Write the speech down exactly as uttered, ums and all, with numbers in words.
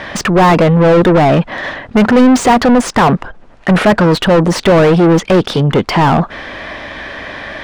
The wagon rolled away. McLean sat on the stump, and Freckles told the story he was aching to tell.